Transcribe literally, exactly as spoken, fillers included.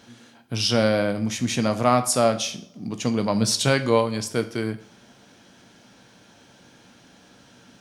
że musimy się nawracać, bo ciągle mamy z czego, niestety.